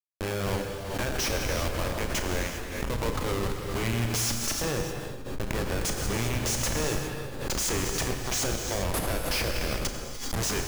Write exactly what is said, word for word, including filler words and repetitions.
Now, at checkout, I'm entering promo code Waves ten. Again, that's Waves ten to save ten percent off at checkout. Visit